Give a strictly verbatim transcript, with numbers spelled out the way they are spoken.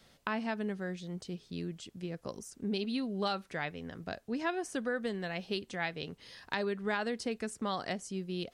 I have an aversion to huge vehicles. Maybe you love driving them, but we have a Suburban that I hate driving. I would rather take a small S U V.